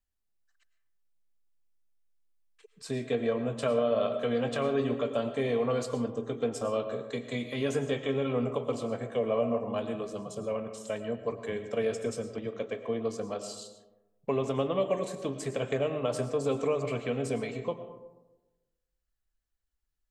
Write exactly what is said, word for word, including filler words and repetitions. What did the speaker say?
Sí, que había una chava, que había una chava de Yucatán que una vez comentó que pensaba que, que, que ella sentía que él era el único personaje que hablaba normal y los demás hablaban extraño porque él traía este acento yucateco y los demás, pues los demás no me acuerdo si, tu- si trajeran acentos de otras regiones de México.